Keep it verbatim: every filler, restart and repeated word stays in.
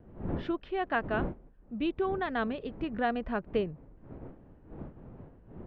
সুখিয়া কাকা বিটৌনা নামে একটি গ্রামে থাকতেন।